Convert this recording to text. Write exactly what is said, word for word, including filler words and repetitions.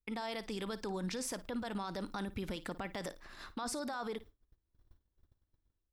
இரண்டாயிரத்தி இருபத்தி ஒன்று செப்டம்பர் மாதம் அனுப்பி வைக்கப்பட்டது. மசோதாவிற்கு